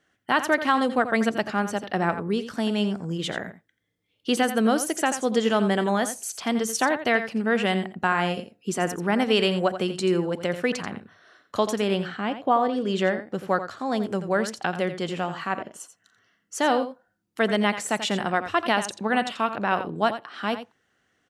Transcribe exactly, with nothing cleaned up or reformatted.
That's where Cal Newport brings up the concept about reclaiming leisure. He says the most successful digital minimalists tend to start their conversion by, he says, renovating what they do with their free time, cultivating high-quality leisure before culling the worst of their digital habits. So, for the next section of our podcast, we're going to talk about what high